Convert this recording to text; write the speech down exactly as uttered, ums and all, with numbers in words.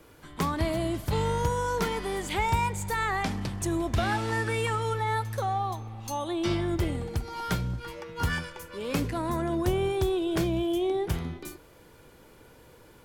On a fool with his hands tied to a bottle of the old alcohol, hauling him in. You ain't gonna win.